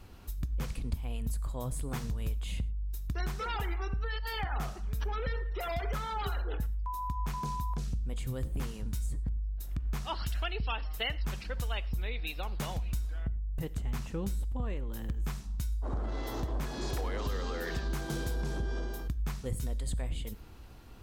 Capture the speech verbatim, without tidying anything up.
It contains coarse language. They're not even there! What is going on? Mature themes. Oh, twenty-five cents for Triple X movies, I'm going. Potential spoilers. Spoiler alert. Listener discretion